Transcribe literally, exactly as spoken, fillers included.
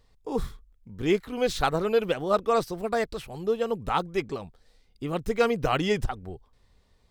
উফ্, ব্রেক রুমের সাধারণের ব্যবহার করা সোফাটায় একটা সন্দেহজনক দাগ দেখলাম। এবার থেকে আমি দাঁড়িয়েই থাকবো।